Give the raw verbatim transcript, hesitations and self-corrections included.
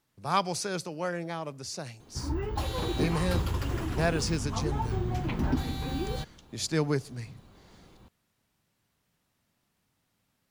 The Bible says the wearing out of the saints. Amen. That is his agenda. You're still with me?